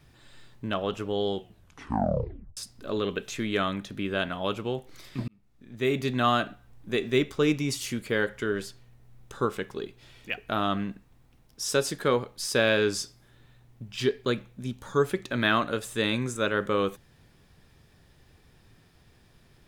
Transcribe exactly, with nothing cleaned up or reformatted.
knowledgeable, a little bit too young to be that knowledgeable. Mm-hmm. They did not, they, they played these two characters perfectly. Yeah. Um, Setsuko says ju- like the perfect amount of things that are both